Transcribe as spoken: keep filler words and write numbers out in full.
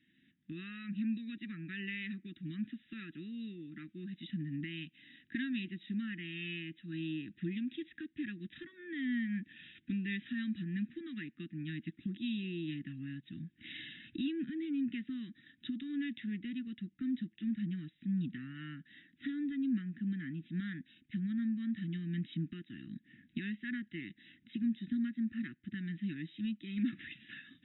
와, 햄버거집 안 갈래 하고 도망쳤어야죠 라고 해주셨는데, 그러면 이제 주말에 저희 볼륨 키즈 카페라고 철없는 분들 사연 받는 코너가 있거든요. 이제 거기에 나와야죠. 임은혜님께서 저도 오늘 둘 데리고 독감 접종 다녀왔습니다. 사연자님만큼은 아니지만 병원 한번 다녀오면 진 빠져요. 열 살 아들 지금 주사 맞은 팔 아프다면서 열심히 게임하고 있어요.